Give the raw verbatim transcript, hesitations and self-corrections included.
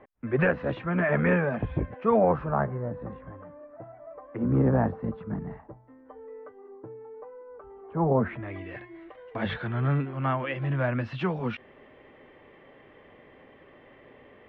Bir de seçmene emir ver. Çok hoşuna gider seçmene. Emir ver seçmene. Çok hoşuna gider. Başkanının ona o emir vermesi çok hoş.